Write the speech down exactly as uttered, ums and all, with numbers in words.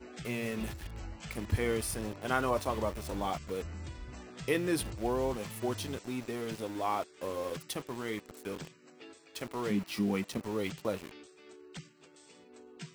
in comparison, and I know I talk about this a lot, but in this world, unfortunately, there is a lot of temporary fulfillment, temporary joy, temporary pleasure.